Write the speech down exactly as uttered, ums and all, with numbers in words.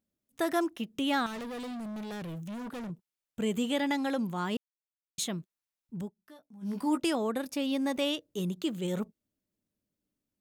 പുസ്തകം കിട്ടിയ ആളുകളിൽ നിന്നുള്ള റിവ്യൂകളും പ്രതികരണങ്ങളും വായിച്ച ശേഷം ബുക്ക് മുൻകൂട്ടി ഓർഡർ ചെയ്യുന്നതേ എനിക്ക് വെറുപ്പാ.